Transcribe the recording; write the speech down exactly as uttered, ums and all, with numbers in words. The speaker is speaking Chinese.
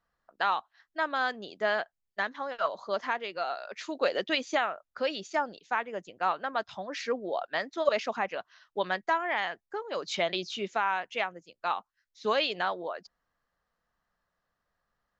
到，那么你的男朋友和他这个出轨的对象可以向你发这个警告，那么同时我们作为受害者，我们当然更有权利去发这样的警告。所以呢，我